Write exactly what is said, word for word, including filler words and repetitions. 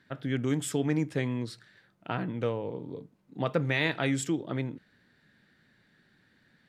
You're doing so many things, and uh, मतलब मैं I used to I mean